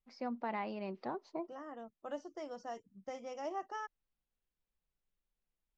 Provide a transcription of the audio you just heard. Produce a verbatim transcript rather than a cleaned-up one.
Opción para ir entonces. Claro, por eso te digo, o sea, te llegáis acá